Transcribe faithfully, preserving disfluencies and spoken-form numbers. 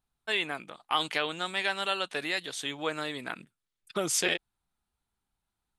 Adivinando. Aunque aún no me gano la lotería, yo soy bueno adivinando. Entonces,